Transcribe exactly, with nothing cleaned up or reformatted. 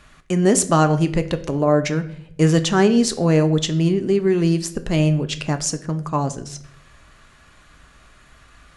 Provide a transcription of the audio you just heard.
In this bottle he picked up the larger, is a Chinese oil which immediately relieves the pain which capsicum causes.